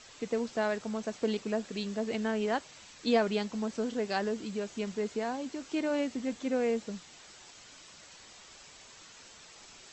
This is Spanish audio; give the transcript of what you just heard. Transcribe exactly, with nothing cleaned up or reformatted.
que te gustaba ver como esas películas gringas en Navidad y abrían como esos regalos y yo siempre decía, ay, yo quiero eso, yo quiero eso.